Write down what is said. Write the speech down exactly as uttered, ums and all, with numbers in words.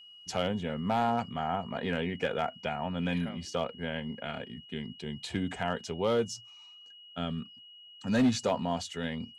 tones, you know, ma, ma, ma, you know, you get that down, and then yeah. you start going, uh, you're doing, doing two character words, um, and then you start mastering